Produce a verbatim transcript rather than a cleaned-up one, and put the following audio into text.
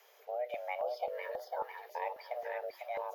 Obwohl die Männchen als auch die Weibchen